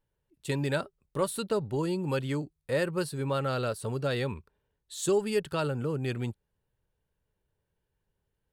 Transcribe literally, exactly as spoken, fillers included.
చెందిన ప్రస్తుత బోయింగ్ మరియు ఎయిర్ బస్ విమానాల సముదాయం సోవియట్ కాలంలో నిర్మి.